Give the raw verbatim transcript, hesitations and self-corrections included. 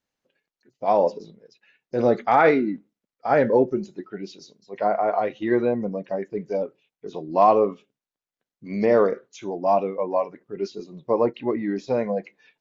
Catholicism is. And like I I am open to the criticisms. Like I, I I hear them and like I think that there's a lot of merit to a lot of a lot of the criticisms. But like what you were saying, like